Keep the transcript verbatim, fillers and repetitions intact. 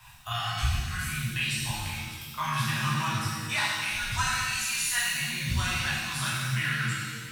Uh, do you prefer a baseball game? Oh, just get home runs? Yeah, and you play the easiest setting, and you play, I think it was like the Mariners